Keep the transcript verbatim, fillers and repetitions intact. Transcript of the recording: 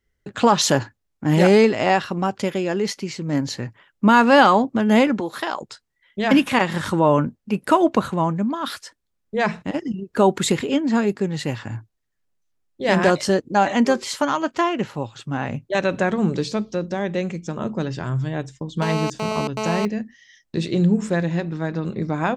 klasse. Een ja. heel erg materialistische mensen. Maar wel met een heleboel geld. Ja. En die krijgen gewoon, die kopen gewoon de macht. Ja. He, die kopen zich in, zou je kunnen zeggen. Ja, en, dat, uh, nou, en dat is van alle tijden volgens mij. Ja, dat, daarom. Dus dat, dat, daar denk ik dan ook wel eens aan. Van, ja, volgens mij is het van alle tijden. Dus in hoeverre hebben wij dan überhaupt